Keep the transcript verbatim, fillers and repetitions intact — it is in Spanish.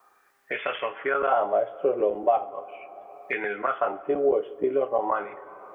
Es asociada a maestros lombardos, en el más antiguo estilo románico.